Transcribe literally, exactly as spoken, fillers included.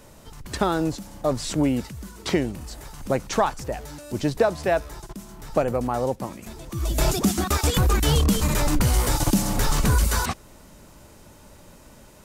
tons of sweet tunes, like Trot Step, which is dubstep, but about My Little Pony.